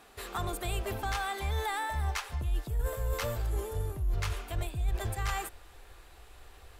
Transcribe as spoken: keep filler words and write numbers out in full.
Almost make me fall in love. Yeah, you got me hypnotized.